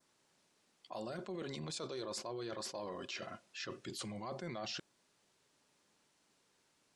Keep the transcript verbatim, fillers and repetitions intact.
Але повернімося до Ярослава Ярославовича, щоб підсумувати наші